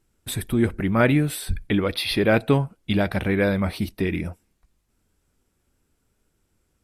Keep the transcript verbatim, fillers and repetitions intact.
Los estudios primarios, el bachillerato y la carrera de magisterio.